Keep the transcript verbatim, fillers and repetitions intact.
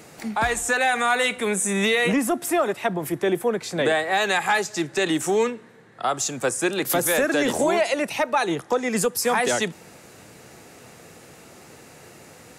السلام عليكم سيدي. لي زوبسيون اللي تحبهم في تليفونك شنو هي؟ انا حاجتي بتليفون باش نفسر لك كيفاه التليفون. فسر لي خويا اللي تحب عليه، قول لي لي زوبسيون تاعك.